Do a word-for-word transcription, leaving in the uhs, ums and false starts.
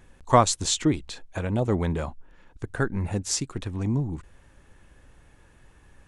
Across the street, at another window, the curtain had secretively moved.